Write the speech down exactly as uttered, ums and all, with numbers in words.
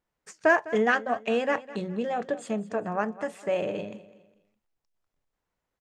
Sta- L'anno era il milleottocentonovantasei.